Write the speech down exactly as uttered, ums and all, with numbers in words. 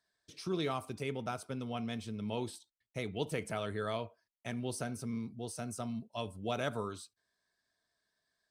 truly off the table. That's been the one mentioned the most. Hey, we'll take Tyler Herro and we'll send some, we'll send some of whatever's